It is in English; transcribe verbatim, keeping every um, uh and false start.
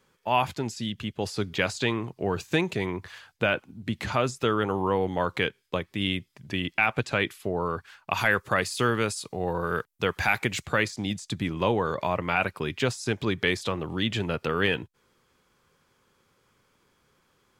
often see people suggesting or thinking that because they're in a rural market, like the the appetite for a higher price service or their package price needs to be lower automatically, just simply based on the region that they're in.